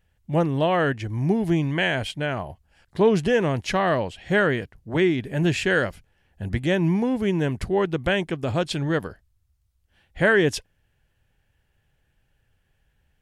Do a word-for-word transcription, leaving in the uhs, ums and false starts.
One large, moving mass now closed in on Charles, Harriet, Wade, and the sheriff, and began moving them toward the bank of the Hudson River. Harriet's